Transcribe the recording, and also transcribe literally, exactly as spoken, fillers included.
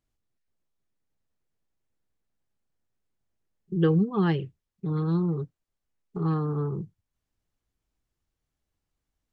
Đúng rồi. Ờ, ờ,